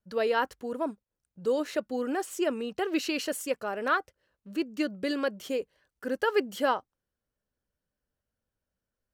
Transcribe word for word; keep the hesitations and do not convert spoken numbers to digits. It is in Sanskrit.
दिनद्वयात् पूर्वं दोषपूर्णस्य मीटर्विशेषस्य कारणात् विद्युत् बिल् मध्ये कृतवृद्ध्या